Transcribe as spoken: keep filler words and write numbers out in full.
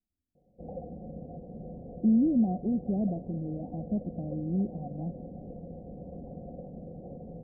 iri na otu agbakwunyere atọ pụtara iri anọ.